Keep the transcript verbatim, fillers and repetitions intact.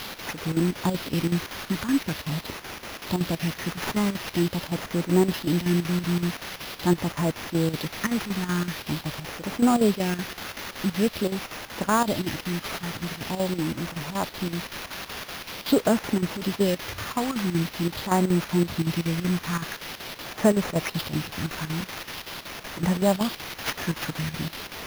zu gehen, als eben eine Dankbarkeit. Dankbarkeit für dich selbst, Dankbarkeit für die Menschen in deinem Leben, Dankbarkeit für das alte Jahr, Dankbarkeit für das neue Jahr. Und wirklich, gerade in der Adventszeit, unsere Augen und unsere Herzen zu öffnen für diese Tausenden von kleinen Momenten, die wir jeden Tag völlig selbstverständlich empfangen. Und darüber wach zu werden.